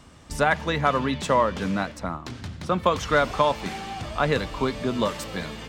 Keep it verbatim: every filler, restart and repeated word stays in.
Exactly how to recharge in that time. Some folks grab coffee. I hit a quick good luck spin.